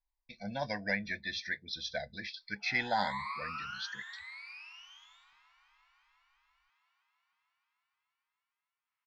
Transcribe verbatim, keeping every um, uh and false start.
Another ranger district was established, the Chilan Ranger District.